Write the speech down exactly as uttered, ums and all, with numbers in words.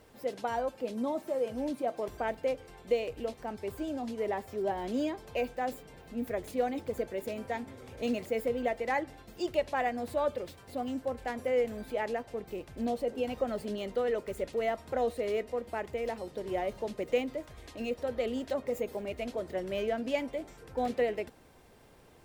observado que no se denuncia por parte de los campesinos y de la ciudadanía estas infracciones que se presentan en el cese bilateral y que para nosotros son importantes denunciarlas porque no se tiene conocimiento de lo que se pueda proceder por parte de las autoridades competentes en estos delitos que se cometen contra el medio ambiente, contra el